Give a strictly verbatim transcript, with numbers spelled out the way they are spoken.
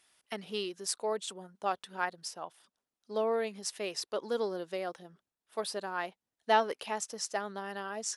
And he, the scourged one, thought to hide himself, lowering his face, but little it availed him. For said I, Thou that castest down thine eyes,